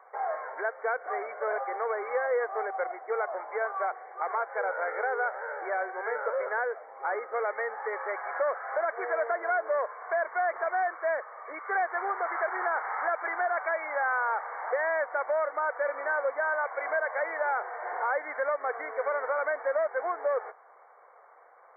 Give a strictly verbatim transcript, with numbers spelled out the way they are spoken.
Blackjack le hizo el que no veía y eso le permitió la confianza a Máscara Sagrada y al momento final ahí solamente se quitó, pero aquí se lo está llevando perfectamente y tres segundos y termina la primera caída. De esta forma ha terminado ya la primera caída. Ahí dice Love Machine que fueron solamente dos segundos.